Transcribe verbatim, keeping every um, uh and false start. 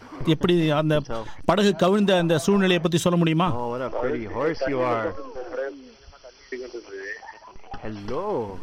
எப்படி அந்த படகு கவிழ்ந்த அந்த சூழ்நிலையை பற்றி சொல்ல முடியுமா? Hello.